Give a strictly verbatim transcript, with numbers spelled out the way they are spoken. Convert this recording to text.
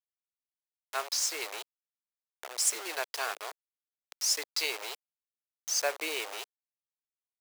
hamsini, hamsini na tano, sitini, sabini,